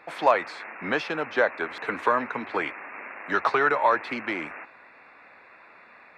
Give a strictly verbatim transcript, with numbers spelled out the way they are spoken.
Flights, mission objectives confirmed complete. You're clear to R T B.